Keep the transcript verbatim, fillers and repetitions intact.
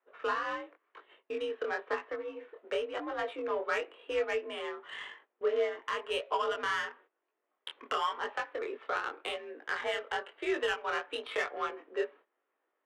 fly, you need some accessories, baby, I'm going to let you know right here, right now, where I get all of my bomb accessories from. And I have a few that I'm going to feature on this